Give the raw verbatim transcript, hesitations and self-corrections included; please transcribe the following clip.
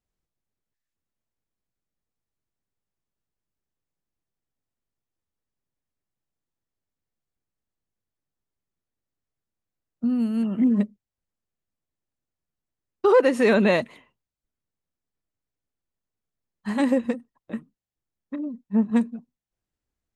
うんうん。そうですよね。